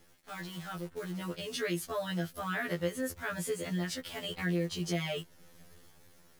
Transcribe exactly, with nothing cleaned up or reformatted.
Gardaí have reported no injuries following a fire at a business premises in Letterkenny earlier today.